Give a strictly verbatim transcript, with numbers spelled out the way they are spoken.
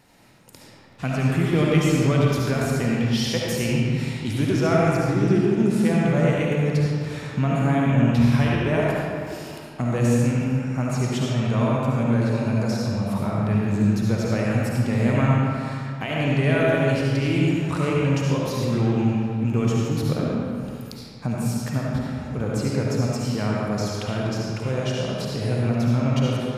Hans-Jörg Küchler und ich sind heute zu Gast in Schwetzingen. Ich würde sagen, es bildet ungefähr ein Dreieck mit Mannheim und Heidelberg. Am besten, Hans hebt schon den Daumen, können wir gleich unseren Gast nochmal fragen, denn wir sind zu Gast bei Hans-Dieter Hermann, einen der, wenn nicht den prägenden Sportpsychologen im deutschen Fußball. Hans, knapp oder circa zwanzig Jahre warst du Teil des Betreuerstabs der Herren-Nationalmannschaft.